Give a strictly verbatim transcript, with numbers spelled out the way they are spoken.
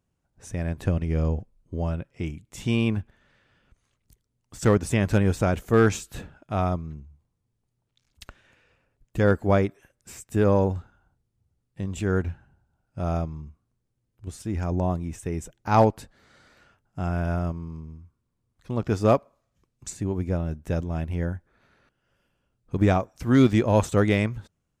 San Antonio one eighteen. Start with the San Antonio side first. Um, Derek White still injured. Um, we'll see how long he stays out. Um, can look this up. See what we got on a deadline here. He'll be out through the All-Star game.